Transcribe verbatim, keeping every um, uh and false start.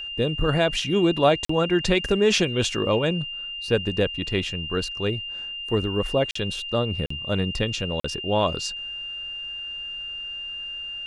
"Then perhaps you would like to undertake the mission, Mister Owen," said the deputation briskly, for the reflection stung him, unintentional as it was.